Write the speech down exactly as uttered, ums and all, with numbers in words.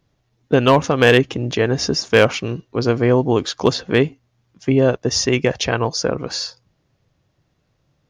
The North American Genesis version was available exclusively via the Sega Channel service.